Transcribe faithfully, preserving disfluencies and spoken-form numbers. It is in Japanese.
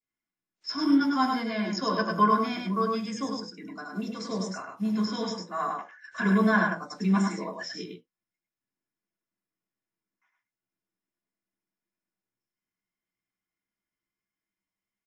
そんな感じでね、そう、だからボロネ、ボロネージソースっていうのかな、ミートソースか、ミートソースとか、カルボナーラとか作りますよ、私。